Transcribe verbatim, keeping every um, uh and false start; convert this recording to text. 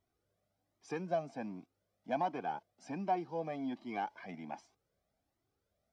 仙山線山寺仙台方面行きが入ります。